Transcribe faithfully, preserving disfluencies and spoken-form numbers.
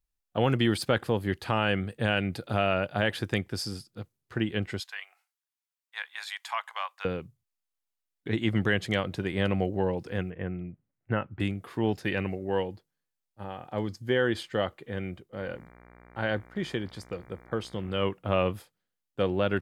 I want to be respectful of your time, and uh, I actually think this is a pretty interesting, yeah, as you talk about the, even branching out into the animal world and, and not being cruel to the animal world. Uh, I was very struck, and uh, I appreciated just the, the personal note of the letter